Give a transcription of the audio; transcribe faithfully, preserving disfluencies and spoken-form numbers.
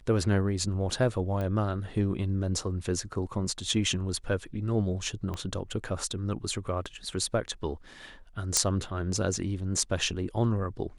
There was no reason whatever why a man who in mental and physical constitution was perfectly normal should not adopt a custom that was regarded as respectable, and sometimes as even specially honourable.